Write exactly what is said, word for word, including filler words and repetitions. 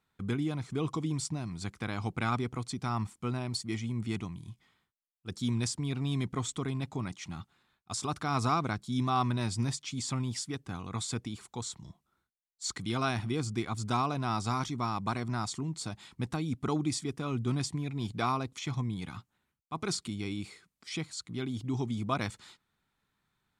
byl jen chvilkovým snem, ze kterého právě procitám v plném svěžím vědomí. Letím nesmírnými prostory nekonečna a sladká závratí má mne z nesčíslných světel rozsetých v kosmu. Skvělé hvězdy a vzdálená zářivá barevná slunce metají proudy světel do nesmírných dálek všeho míra. Paprsky jejich všech skvělých duhových barev